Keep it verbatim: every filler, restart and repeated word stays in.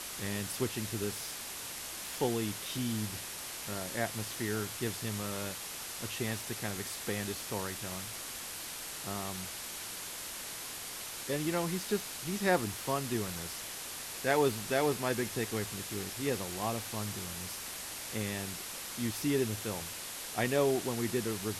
and switching to this fully keyed uh, atmosphere gives him a, a chance to kind of expand his storytelling. Um, and you know, he's just he's having fun doing this. That was that was my big takeaway from the Q and A's. He has a lot of fun doing this, and you see it in the film. I know when we did a re